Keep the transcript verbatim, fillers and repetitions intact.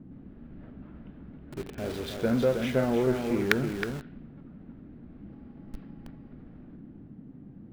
It has a stand-up shower here.